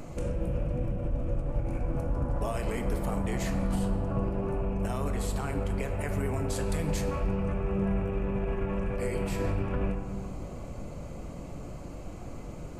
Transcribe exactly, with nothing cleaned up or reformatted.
I laid the foundations. Now it is time to get everyone's attention. Paige.